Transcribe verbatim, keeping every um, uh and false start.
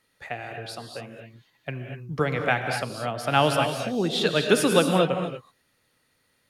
pad or something and bring it back to somewhere else. And I was like, holy shit, like this is like one of the